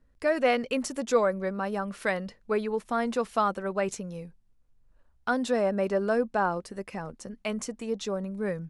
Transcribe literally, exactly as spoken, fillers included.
Go then into the drawing room, my young friend, where you will find your father awaiting you." Andrea made a low bow to the Count and entered the adjoining room.